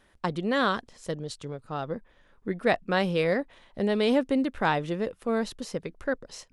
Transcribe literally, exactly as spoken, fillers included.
"I do not," said Mister Micawber, "regret my hair, and I may have been deprived of it for a specific purpose.